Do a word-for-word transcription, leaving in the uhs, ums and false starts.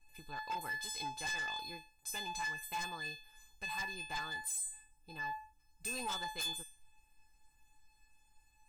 people are over, just in general. You're spending time with family, but how do you balance, you know, doing all the things